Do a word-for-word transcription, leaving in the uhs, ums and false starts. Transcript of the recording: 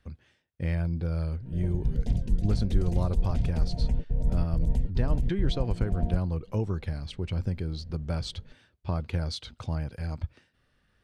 and uh, you listen to a lot of podcasts, um, down do yourself a favor and download Overcast, which I think is the best podcast client app.